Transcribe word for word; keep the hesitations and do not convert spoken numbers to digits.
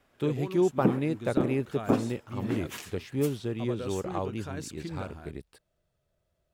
تُہۍ ہیٚکِو پنٕنہِ تقریر تہٕ پنٕنہِ عملہِ دۄشوٕیو ذٔریعہٕ زور آوری ہُنٛد اظہار کٔرِتھ۔